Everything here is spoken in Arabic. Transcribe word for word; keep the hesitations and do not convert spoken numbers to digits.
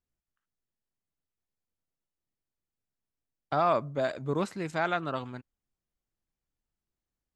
اه ب- بروسلي فعلا رغم